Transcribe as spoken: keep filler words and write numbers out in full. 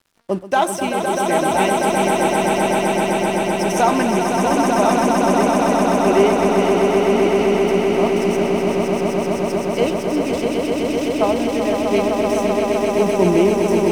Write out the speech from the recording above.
Und das hier ist der Einzige, zusammen mit unseren Kollegen, echten Geschichten, informieren